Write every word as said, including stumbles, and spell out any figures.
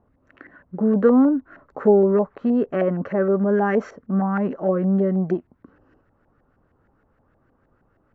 Gyudon Korokke and Caramelized Maui Onion Dip